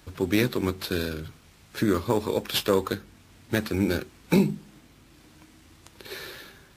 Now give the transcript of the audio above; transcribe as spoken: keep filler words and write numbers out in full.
geprobeerd om het uh, vuur hoger op te stoken met een... Uh,